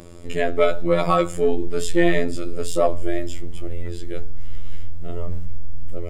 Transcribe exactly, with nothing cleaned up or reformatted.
can, but we're hopeful the scans are, are sub-advanced from twenty years ago. Um,